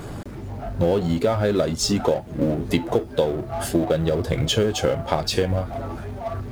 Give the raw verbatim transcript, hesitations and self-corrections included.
我而家喺荔枝角蝴蝶谷道附近有停車場泊車嗎？